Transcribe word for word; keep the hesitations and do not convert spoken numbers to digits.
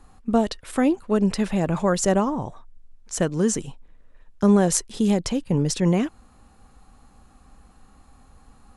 "But Frank wouldn't have had a horse at all," said Lizzie, "unless he had taken Mister Knapp."